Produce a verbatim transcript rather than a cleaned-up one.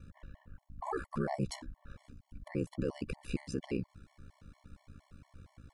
"Right," breathed Billy confusedly.